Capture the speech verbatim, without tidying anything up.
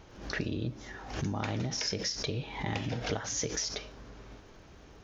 three minus sixty and plus sixty.